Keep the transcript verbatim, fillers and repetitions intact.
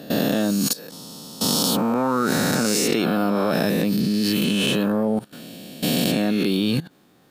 and more kind of a statement about I think in general, and B,